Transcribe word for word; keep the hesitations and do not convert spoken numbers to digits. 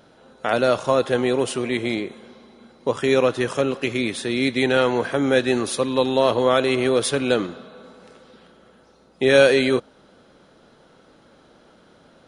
على خاتم رسله وخيرة خلقه سيدنا محمد صلى الله عليه وسلم. يا أيها